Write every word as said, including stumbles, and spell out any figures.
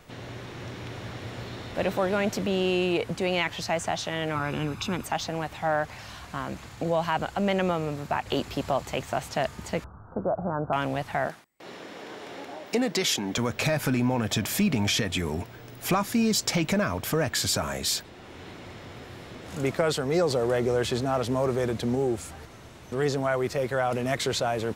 But if we're going to be doing an exercise session or an enrichment session with her, um, we'll have a minimum of about eight people it takes us to, to, to get hands-on with her. In addition to a carefully monitored feeding schedule, Fluffy is taken out for exercise. Because her meals are regular, she's not as motivated to move. The reason why we take her out and exercise her